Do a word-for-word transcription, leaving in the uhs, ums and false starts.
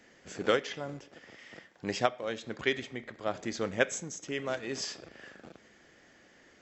für Deutschland. Und ich habe euch eine Predigt mitgebracht, die so ein Herzensthema ist.